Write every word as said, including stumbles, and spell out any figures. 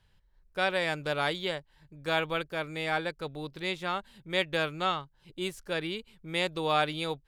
घरै अंदर आइयै गड़बड़ करने आह्‌ले कबूतरें शा में डरना आं। इस करी में दोआरियें